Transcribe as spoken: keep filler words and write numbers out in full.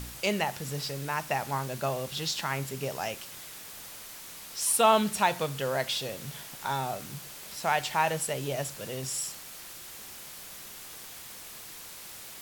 in that position not that long ago of just trying to get like some type of direction. Um, so I try to say yes, but it's